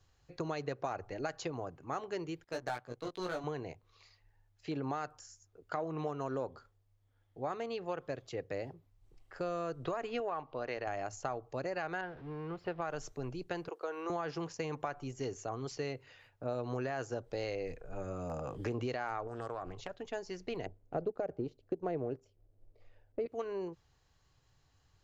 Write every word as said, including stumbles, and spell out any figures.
mai departe. La ce mod? M-am gândit că dacă totul rămâne filmat ca un monolog, oamenii vor percepe că doar eu am părerea aia sau părerea mea nu se va răspândi pentru că nu ajung să empatizez sau nu se uh, mulează pe uh, gândirea unor oameni. Și atunci am zis, bine, aduc artiști, cât mai mulți, îi pun